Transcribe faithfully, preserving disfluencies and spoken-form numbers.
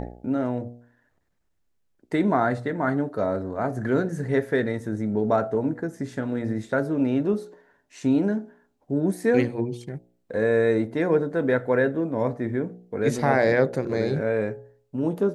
Não, tem mais, tem mais no caso. As grandes referências em bomba atômica se chamam Estados Unidos, China, E Rússia, Rússia. eh, e tem outra também, a Coreia do Norte, viu? Coreia do Norte. Israel Coreia, também. é, muitas